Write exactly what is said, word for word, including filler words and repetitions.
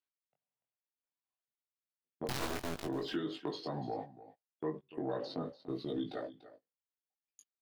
La seva conservació és bastant bo, tot trobant-se deshabitat.